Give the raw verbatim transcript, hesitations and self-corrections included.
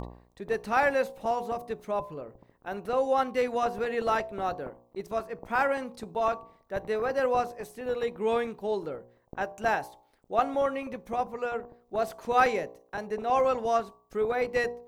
to the tireless pulse of the propeller, and though one day was very like another, it was apparent to Buck that the weather was steadily growing colder. At last, one morning the propeller was quiet and the Norwell was pervaded